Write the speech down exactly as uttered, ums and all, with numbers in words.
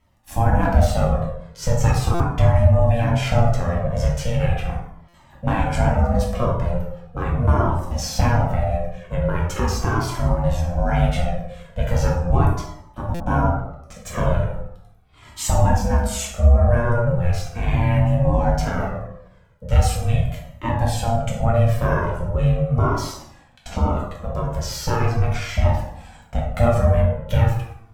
For an episode, since I saw a dirty movie on Showtime as a teenager, my adrenaline is pumping, my mouth is salivating, and my testosterone is raging because of what I'm about to tell you. So let's not screw around and waste any more time. This week, episode twenty-five, we must talk about the seismic shift the government gift